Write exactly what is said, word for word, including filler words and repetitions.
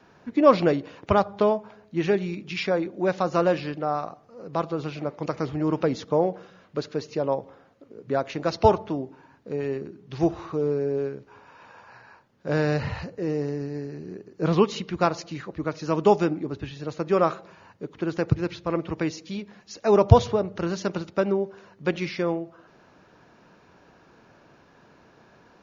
piłki nożnej. Ponadto, jeżeli dzisiaj UEFA zależy na, bardzo zależy na kontaktach z Unią Europejską, bo jest kwestia no, Biała Księga Sportu, yy, dwóch yy, yy, rezolucji piłkarskich o piłkarstwie zawodowym i o bezpieczeństwie na stadionach, yy, które zostały podjęte przez Parlament Europejski, z europosłem, prezesem P Z P N u będzie się